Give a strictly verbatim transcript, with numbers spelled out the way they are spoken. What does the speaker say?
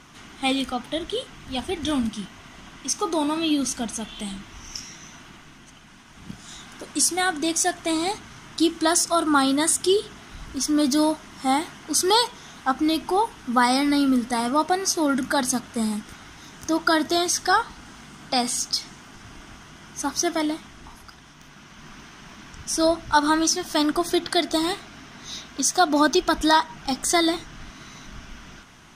Helicopter की या फिर ड्रोन की, इसको दोनों में यूज़ कर सकते हैं। तो इसमें आप देख सकते हैं कि प्लस और माइनस की इसमें जो है उसमें अपने को वायर नहीं मिलता है, वो अपन सोल्डर कर सकते हैं। तो करते हैं इसका टेस्ट। सबसे पहले सो so, अब हम इसमें फ़ैन को फिट करते हैं। इसका बहुत ही पतला एक्सल है।